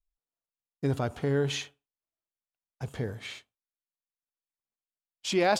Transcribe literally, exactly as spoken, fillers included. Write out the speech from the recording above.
And if I perish, I perish. She asked